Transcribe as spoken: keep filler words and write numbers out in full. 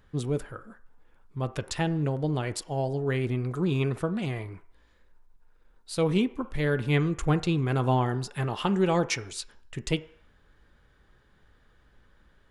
was with her, but the ten noble knights all arrayed in green for Maying. So he prepared him twenty men of arms and a hundred archers to take